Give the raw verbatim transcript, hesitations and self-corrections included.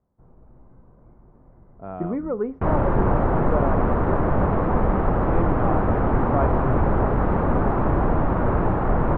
Um, Did we release that? Uh,